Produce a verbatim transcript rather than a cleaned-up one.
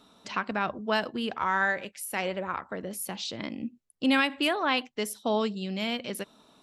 talk about what we are excited about for this session. You know, I feel like this whole unit is a